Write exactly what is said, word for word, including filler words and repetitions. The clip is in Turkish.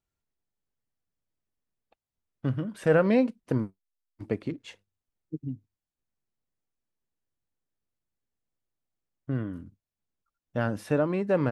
Hı hı. Seramiğe gittim peki hiç? Hı hı. Hmm. Yani seramiği de